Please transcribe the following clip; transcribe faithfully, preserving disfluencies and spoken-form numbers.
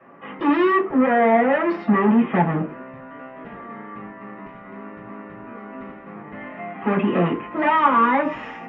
equals ninety-seven. forty-eight plus